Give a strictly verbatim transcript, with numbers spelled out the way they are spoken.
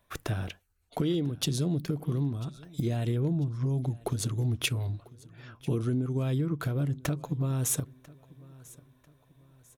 butaara. Kuyimukiza omutwe kuruma yareeba omuriro ogwo gukozirwe omu kyoma. Orurimi rwayo rukaba rutakubaasa